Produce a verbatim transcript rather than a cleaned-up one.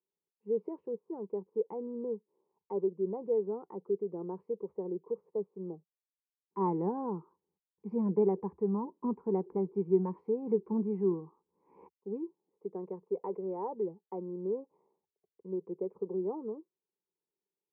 Je cherche aussi un quartier animé, avec des magasins à côté d'un marché pour faire les courses facilement. Alors, j'ai un bel appartement entre la place du Vieux Marché et le Pont du Jour. Oui, c'est un quartier agréable, animé, mais peut-être bruyant, non?